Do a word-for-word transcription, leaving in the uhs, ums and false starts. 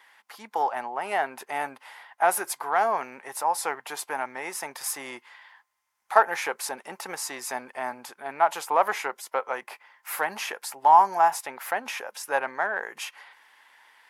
people and land. And as it's grown, it's also just been amazing to see partnerships and intimacies and, and, and not just loverships, but like friendships, long-lasting friendships that emerge.